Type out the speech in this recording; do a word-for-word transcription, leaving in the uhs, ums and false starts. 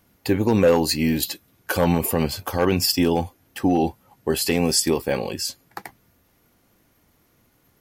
Typical metals used come from carbon steel, tool, or stainless steel families.